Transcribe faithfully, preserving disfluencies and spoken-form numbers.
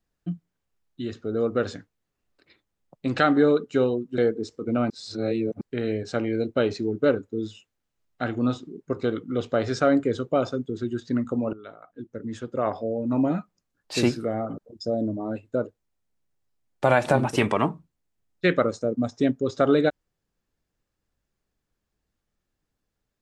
y después devolverse. En cambio, yo eh, después de noventa he ido eh, salir del país y volver. Entonces, algunos, porque los países saben que eso pasa, entonces ellos tienen como la- el permiso de trabajo nómada, que es Sí, la visa de nómada digital. para estar más Entonces, tiempo, ¿no? sí, para estar más tiempo, estar legal